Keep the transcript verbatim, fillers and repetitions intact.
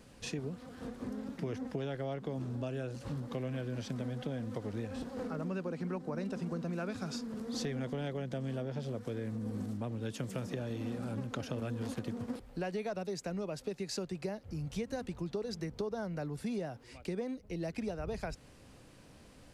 Pues puede acabar con varias colonias de un asentamiento en pocos días. ¿Hablamos de, por ejemplo, cuarenta, cincuenta mil abejas? Sí, una colonia de cuarenta mil abejas se la pueden... Vamos, de hecho en Francia hay, han causado daños de este tipo. La llegada de esta nueva especie exótica inquieta a apicultores de toda Andalucía, que ven en la cría de abejas